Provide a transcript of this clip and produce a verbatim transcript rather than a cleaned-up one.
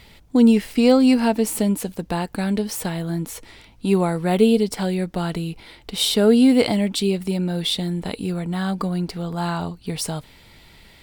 When you feel you have a sense of the background of silence, you are ready to tell your body to show you the energy of the emotion that you are now going to allow yourself.